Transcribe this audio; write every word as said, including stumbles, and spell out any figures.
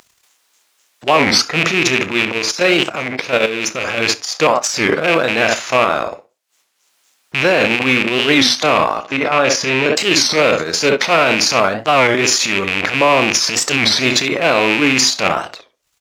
Once completed, we will save and close the hosts.conf file. Then we will restart the I C N A two service at client side by issuing command systemctl restart.